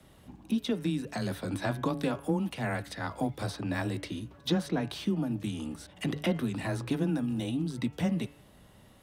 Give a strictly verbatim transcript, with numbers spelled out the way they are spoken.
Each of these elephants have got their own character or personality, just like human beings, and Edwin has given them names depending